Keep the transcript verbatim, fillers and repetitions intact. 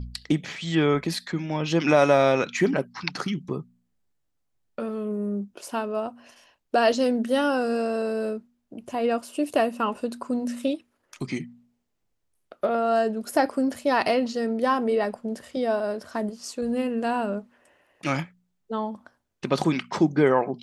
Et puis, euh, qu'est-ce que moi j'aime? La, la, la- Tu aimes la country ou pas? Euh, ça va. Bah, j'aime bien euh, Tyler Swift, elle fait un peu de country. Ok. Euh, donc sa country à elle, j'aime bien, mais la country euh, traditionnelle, là, euh, Ouais. non. T'es pas trop une cowgirl.